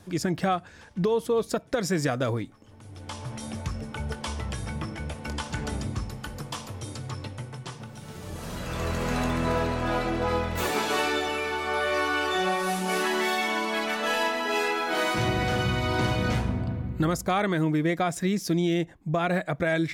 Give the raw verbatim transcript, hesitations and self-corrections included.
की संख्या दो सौ सत्तर से ज़्यादा हुई। नमस्कार, मैं हूं विवेक आश्री। सुनिए बारह अप्रैल